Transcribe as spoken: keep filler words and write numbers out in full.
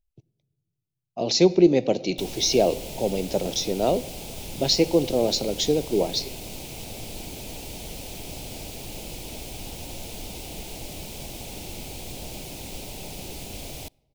El seu primer partit oficial com a internacional va ser contra la selecció de Croàcia.